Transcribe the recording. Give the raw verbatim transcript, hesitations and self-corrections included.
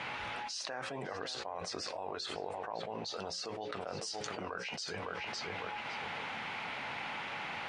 Staffing a response is always full of problems in a civil defense emergency. emergency. emergency.